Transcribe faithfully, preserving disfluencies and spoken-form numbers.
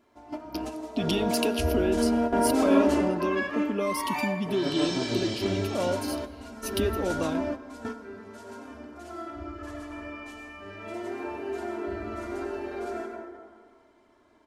The game's catchphrase inspired another popular skating video game, Electronic Arts' Skate or Die.